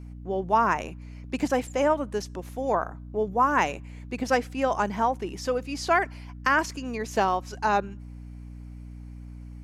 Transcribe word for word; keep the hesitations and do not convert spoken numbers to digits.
Well, why? Because I failed at this before. Well, why? Because I feel unhealthy. So if you start asking yourselves, um,